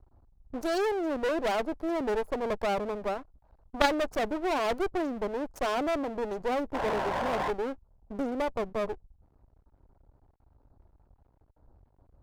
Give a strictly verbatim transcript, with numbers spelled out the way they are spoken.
జేఎన్యూలో రాజకీయ నిరసనల కారణంగా వాళ్ల చదువు ఆగిపోయిందని చాలా మంది నిజాయితీ గల విద్యార్థులు ధీమా పడ్డారు.